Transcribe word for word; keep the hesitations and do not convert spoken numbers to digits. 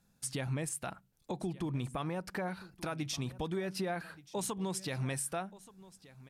Vzťah mesta. O kultúrnych pamiatkách, tradičných podujatiach, osobnostiach mesta